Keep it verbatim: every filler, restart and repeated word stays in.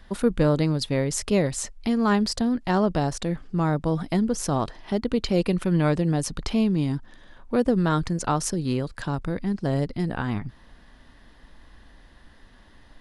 for building was very scarce, and limestone, alabaster, marble, and basalt had to be taken from northern Mesopotamia, where the mountains also yield copper and lead and iron.